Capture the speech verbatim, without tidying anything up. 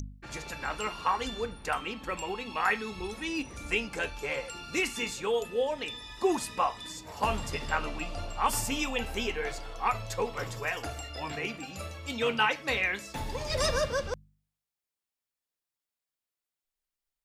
Just another Hollywood dummy promoting my new movie? Think again. This is your warning. Goosebumps, Haunted Halloween. I'll see you in theaters October twelfth. Or maybe in your nightmares.